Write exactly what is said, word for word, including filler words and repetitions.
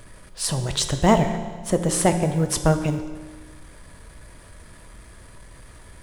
So much the better, said the second who had spoken.